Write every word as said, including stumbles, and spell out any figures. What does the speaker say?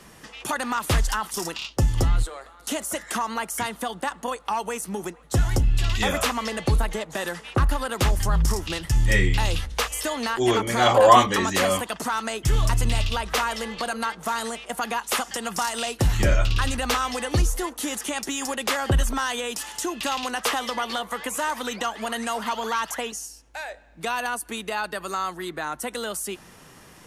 Pardon my French, I'm fluent. Can't sit calm like Seinfeld, that boy always moving. Yeah. Every time I'm in the booth, I get better. I call it a roll for improvement. Hey. Hey. Still not Ooh, in my prime. I'm a yo. like a primate. At your neck like violent, but I'm not violent if I got something to violate. Yeah. I need a mom with at least two kids. Can't be with a girl that is my age. Too dumb when I tell her I love her, cause I really don't want to know how a lie tastes. Hey. God on speed dial, devil on rebound. Take a little seat.